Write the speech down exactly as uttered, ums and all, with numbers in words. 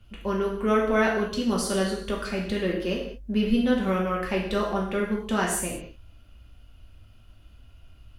অনুগ্ৰৰ পৰা অতি মছলাযুক্ত খাদ্যলৈকে বিভিন্ন ধৰণৰ খাদ্য অন্তৰ্ভুক্ত আছে।